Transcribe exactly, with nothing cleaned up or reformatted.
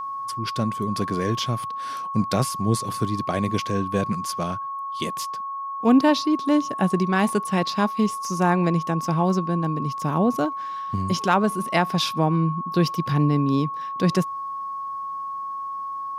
Zustand für unsere Gesellschaft. Und das muss auf solide Beine gestellt werden, und zwar jetzt. Unterschiedlich. Also die meiste Zeit schaffe ich es zu sagen, wenn ich dann zu Hause bin, dann bin ich zu Hause. Hm. Ich glaube, es ist eher verschwommen durch die Pandemie, durch das